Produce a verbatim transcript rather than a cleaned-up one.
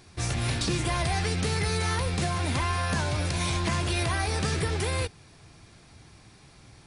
She's got everything that I don't have. I get higher but compete.